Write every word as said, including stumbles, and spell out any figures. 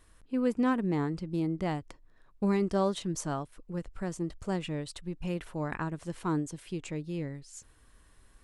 He was not a man to be in debt, or indulge himself with present pleasures to be paid for out of the funds of future years.